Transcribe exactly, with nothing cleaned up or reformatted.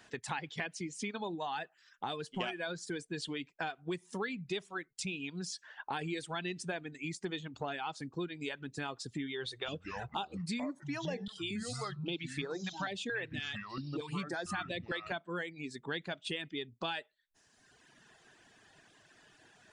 the Ticats. He's seen them a lot. I uh, was pointed yeah. out to us this week uh, with three different teams. Uh, he has run into them in the East Division playoffs, including the Edmonton Elks a few years ago. Uh, do you feel like he's maybe feeling the pressure and that you know, he does have that Grey Cup ring? He's a Grey Cup champion, but